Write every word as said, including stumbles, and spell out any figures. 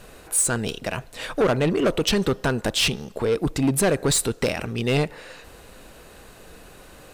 negra. Ora, nel milleottocentottantacinque utilizzare questo termine